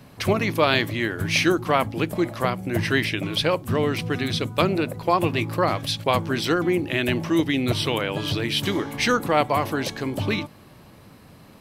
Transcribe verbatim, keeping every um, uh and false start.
twenty-five years, SureCrop liquid crop nutrition has helped growers produce abundant quality crops while preserving and improving the soils they steward. SureCrop offers complete